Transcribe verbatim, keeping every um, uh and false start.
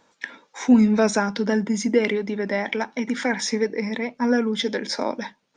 Fu invasato dal desiderio di vederla e di farsi vedere alla luce del sole.